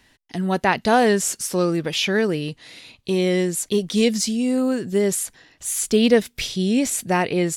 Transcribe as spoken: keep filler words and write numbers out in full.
And what that does, slowly but surely, is it gives you this state of peace that is